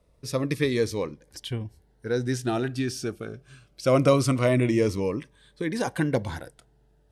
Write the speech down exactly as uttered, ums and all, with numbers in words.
seventy-five years old. It's true. Whereas this knowledge is uh, seven thousand five hundred years old. So it is Akhanda Bharat.